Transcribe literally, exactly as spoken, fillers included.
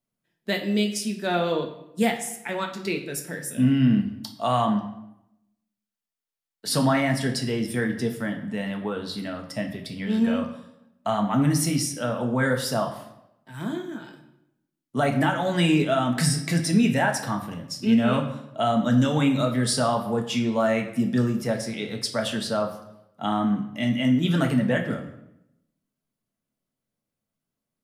that makes you go, yes, I want to date this person? Mm, um, so my answer today is very different than it was, you know, ten, fifteen years mm-hmm. ago. Um, I'm going to say uh, aware of self. Ah. Like not only, um, cause, cause to me, that's confidence, you mm-hmm. know, um, a knowing of yourself, what you like, the ability to ex- express yourself. Um, and, and even like in the bedroom.